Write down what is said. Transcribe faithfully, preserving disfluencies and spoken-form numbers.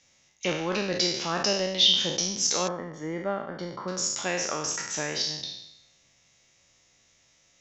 Er wurde mit dem Vaterländischen Verdienstorden in Silber und dem Kunstpreis ausgezeichnet.